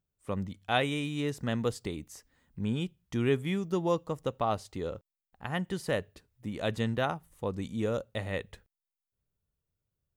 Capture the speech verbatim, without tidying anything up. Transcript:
from the I A E A's member states meet to review the work of the past year and to set the agenda for the year ahead.